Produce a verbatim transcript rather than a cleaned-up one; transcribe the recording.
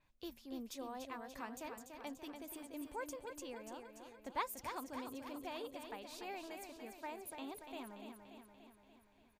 If you enjoy our content and think this is important material, the best compliment you can pay is by sharing this with your friends and family.